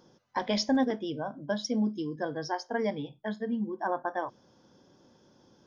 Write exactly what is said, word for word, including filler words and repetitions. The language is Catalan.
Aquesta negativa va ser motiu del desastre llaner esdevingut a la Patagònia.